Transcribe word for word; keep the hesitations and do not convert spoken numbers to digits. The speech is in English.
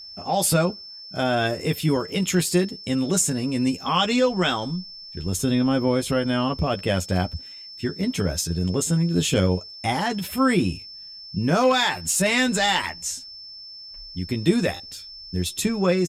Also, uh, if you are interested in listening in the audio realm, if you're listening to my voice right now on a podcast app, if you're interested in listening to the show ad-free, no ads, sans ads, you can do that. There's two ways